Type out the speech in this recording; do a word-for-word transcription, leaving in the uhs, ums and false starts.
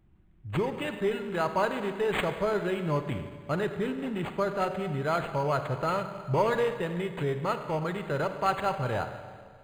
જો કે ફિલ્મ વ્યાપારી રીતે સફળ રહી નહોતી અને ફિલ્મની નિષ્ફળતાથી નિરાશ હોવા છતાં બર્ડે તેમની ટ્રેડમાર્ક કોમેડી તરફ પાછા ફર્યા.